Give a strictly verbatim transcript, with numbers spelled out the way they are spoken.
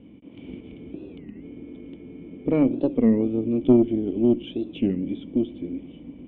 Правда, природа в натуре лучше, чем искусственный.